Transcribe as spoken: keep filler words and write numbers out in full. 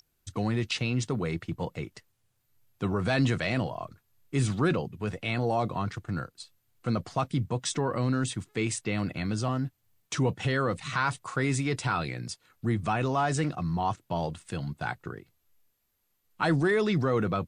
was going to change the way people ate. The revenge of analog is riddled with analog entrepreneurs, from the plucky bookstore owners who faced down Amazon to a pair of half-crazy Italians revitalizing a mothballed film factory. I rarely wrote about